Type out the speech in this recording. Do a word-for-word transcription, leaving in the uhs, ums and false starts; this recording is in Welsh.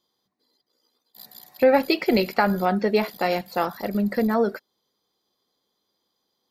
Rwy wedi cynnig danfon dyddiadau eto er mwyn cynnal y cyfnod.